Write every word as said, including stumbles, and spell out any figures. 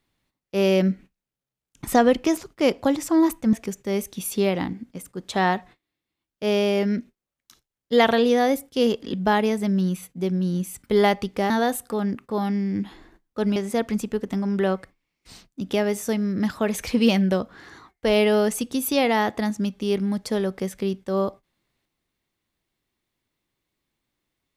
Eh, saber qué es lo que, cuáles son los temas que ustedes quisieran escuchar. Eh, la realidad es que varias de mis, de mis pláticas con, con, con mi, desde al principio que tengo un blog y que a veces soy mejor escribiendo, pero sí quisiera transmitir mucho lo que he escrito